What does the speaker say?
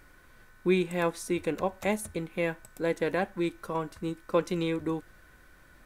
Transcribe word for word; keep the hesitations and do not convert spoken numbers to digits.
We have second of s in here. Later that we continue continue do